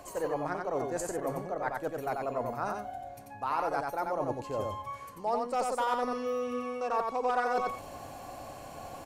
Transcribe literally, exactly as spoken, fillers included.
से ब्रह्मांकर उद्देश्य ब्रह्मंकर वाक्य थिला कला ब्रह्मा बार यात्रा मोर मुख्य मंच स्नानम रथ बरागत